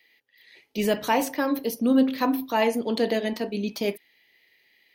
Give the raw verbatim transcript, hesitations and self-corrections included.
Dieser Preiskampf ist nur mit Kampfpreisen unter der Rentabilität.